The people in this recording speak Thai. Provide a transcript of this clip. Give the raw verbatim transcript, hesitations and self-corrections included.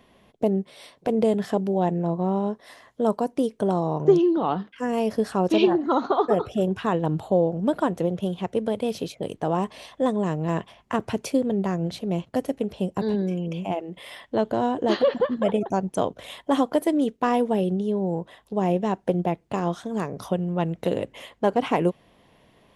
เป็นเป็นเดินขบวนแล้วก็เราก็ตีกลองจริงเหรอใช่คือเขาจะแบบจริงเหรอเปิดเพลงผ่านลำโพงเมื่อก่อนจะเป็นเพลง Happy Birthday เฉยๆแต่ว่าหลังๆอ่ะอัปพัชชื่อมันดังใช่ไหมก็จะเป็นเพลงอัอืปพัชชื่อแทนมแล้วก็แล้วก็ Happy Birthday ตอนจบแล้วเขาก็จะมีป้ายไวนิลไว้แบบเป็นแบ็กกราวด์ข้างหลังคนวันเกิดแล้วก็ถ่ายรูป